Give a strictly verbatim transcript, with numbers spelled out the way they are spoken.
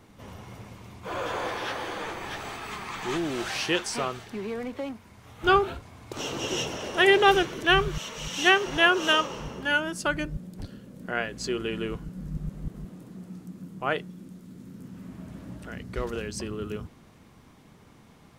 Ooh, shit, son. Hey, you hear anything? No. I hear nothing. No. No, no, no. No, that's all good. Alright, Zululu. Why? Alright, go over there, Zululu.